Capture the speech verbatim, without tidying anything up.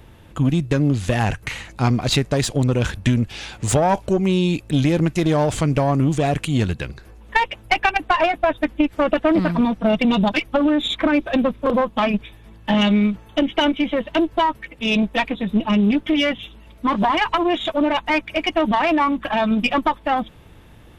hoe die ding werk, um, as jy tuisonderrig doen, waar kom die leermateriaal vandaan, hoe werk die hele ding? Kijk, ek kan met my eie perspektief praat, ek kan nie vir almal praat, maar baie ouers skryf in byvoorbeeld by um, instansies soos Impact en plekke soos uh, Nucleus, maar baie ouers onder ek, ek het al baie lank um, die Impact self